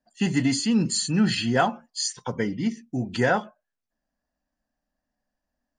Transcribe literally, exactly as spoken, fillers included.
Tidlisin n tesnujya s teqbaylit ugaɣ